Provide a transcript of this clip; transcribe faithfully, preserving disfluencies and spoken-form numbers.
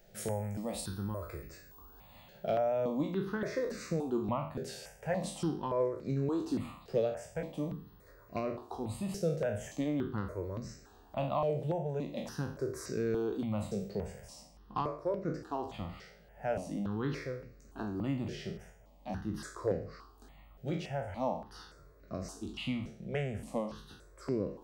from the rest of the market. Uh, we differentiate from the market thanks to our innovative product spectrum, our consistent and superior performance, and our globally accepted uh, investment process. Our corporate culture has innovation and leadership at its core, which have helped us achieve many firsts throughout